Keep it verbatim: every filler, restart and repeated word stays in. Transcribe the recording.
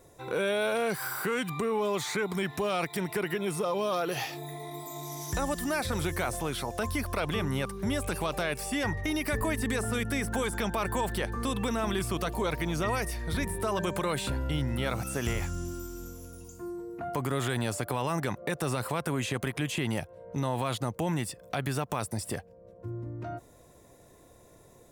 Эх, хоть бы волшебный паркинг организовали. А вот в нашем ЖК, слышал, таких проблем нет. Места хватает всем, и никакой тебе суеты с поиском парковки. Тут бы нам в лесу такую организовать, жить стало бы проще и нервы целее. Погружение с аквалангом – это захватывающее приключение, но важно помнить о безопасности.